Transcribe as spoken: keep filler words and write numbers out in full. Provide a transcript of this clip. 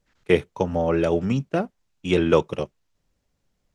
que es como la humita y el locro.